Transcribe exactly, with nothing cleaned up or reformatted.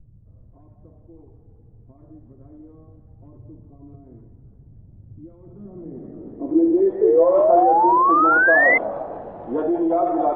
आप सबको हार्दिक बधाइयाँ और शुभकामनाएं। यह अवसर हमें अपने देश के गौरवशाली अतीत से जोड़ता है। यह दिन याद दिलाता है